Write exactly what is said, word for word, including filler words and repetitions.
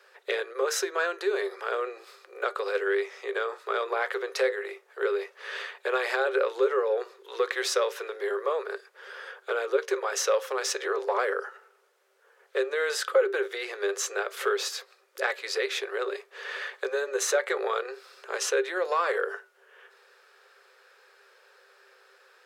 And mostly my own doing, my own knuckleheadery, you know, my own lack of integrity, really. And I had a literal look yourself in the mirror moment. And I looked at myself and I said, you're a liar. And there's quite a bit of vehemence in that first accusation, really. And then the second one, I said, you're a liar.